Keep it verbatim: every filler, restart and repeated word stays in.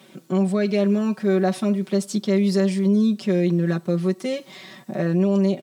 On voit également que la fin du plastique à usage unique, euh, il ne l'a pas voté. Euh, nous, on est